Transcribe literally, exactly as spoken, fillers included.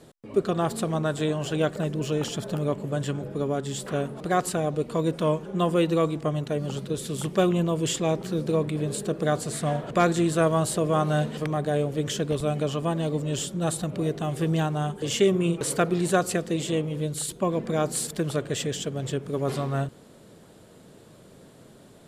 Wykonawca ma nadzieję, że jak najdłużej jeszcze w tym roku będzie mógł prowadzić te prace, aby koryto nowej drogi, pamiętajmy, że to jest zupełnie nowy ślad drogi, więc te prace są bardziej zaawansowane, wymagają większego zaangażowania, również następuje tam wymiana ziemi, stabilizacja tej ziemi, więc sporo prac w tym zakresie jeszcze będzie prowadzone.